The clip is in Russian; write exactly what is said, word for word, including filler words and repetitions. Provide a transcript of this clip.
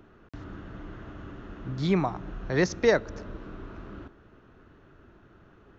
дима респект